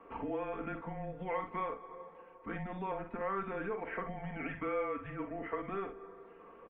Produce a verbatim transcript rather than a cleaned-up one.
إخوانكم الضعفاء، فإن الله تعالى يرحم من عباده الرحماء.